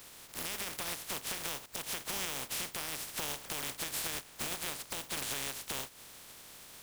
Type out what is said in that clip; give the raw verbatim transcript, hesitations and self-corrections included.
Nie wiem Państwo, czego oczekują ci Państwo politycy, mówiąc o tym, że jest to